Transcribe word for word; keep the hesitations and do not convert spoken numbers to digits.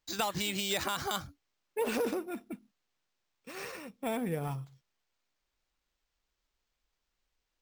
知道 T P 呀、啊。哎呀，